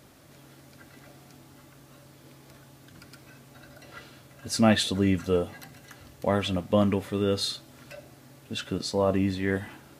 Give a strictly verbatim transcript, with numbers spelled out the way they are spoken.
It's nice to leave the wires in a bundle for this, just because it's a lot easier